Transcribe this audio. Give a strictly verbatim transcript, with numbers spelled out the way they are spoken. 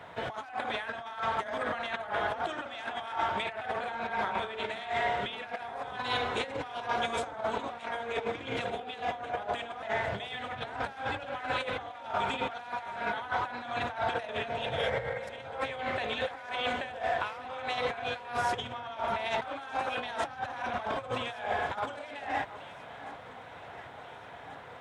පහළටම යනවා ගැඹුරටම යනවා අතුලටම යනවා මේ රට කොට ගන්න හම්බ වෙන්නේ නැහැ මේ රට අවසානයේ දේශපාලනඥයෝ සහ බුදුහාමුදුරන්ගේ පිළිච්ච භූමියකට පත් වෙනවා මේ වෙනකොට ලංකාව විදුලි මණ්ඩලයේ විදුලි බලාගන්න නවත්තන්න වල තත්ත්වයට ඇවිල්ලා තියෙනවා ඒකට නිලධාරීන්ට ආමරණය කරලා සීමාවක් නැහැ අමාරුම මේ අසාධාරණ ප්‍රවෘත්තිය අකුලගෙන